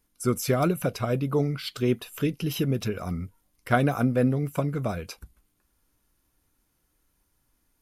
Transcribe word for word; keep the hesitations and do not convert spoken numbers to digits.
Soziale Verteidigung strebt friedliche Mittel an, keine Anwendung von Gewalt.